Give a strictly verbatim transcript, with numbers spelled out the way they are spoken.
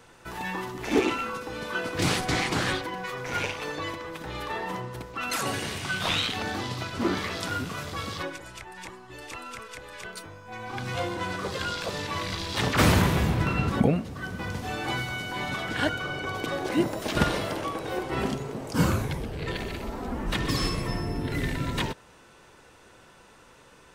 Boom.